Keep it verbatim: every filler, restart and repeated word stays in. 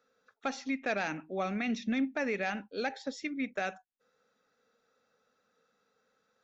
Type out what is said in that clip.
facilitaran o almenys no impediran l'accessibilitat